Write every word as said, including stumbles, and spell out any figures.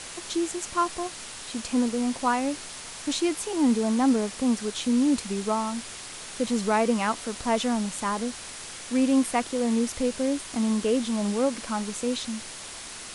"Of Jesus, Papa?" she timidly inquired, for she had seen him do a number of things which she knew to be wrong, such as riding out for pleasure on the Sabbath, reading secular newspapers, and engaging in worldly conversation.